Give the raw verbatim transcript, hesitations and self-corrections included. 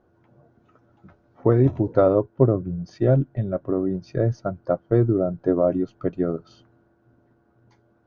Fue diputado provincial en la provincia de Santa Fe durante varios períodos.